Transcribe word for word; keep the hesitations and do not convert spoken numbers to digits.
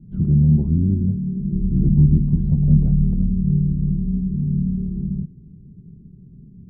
Sous le nombril, le bout des pouces en contact.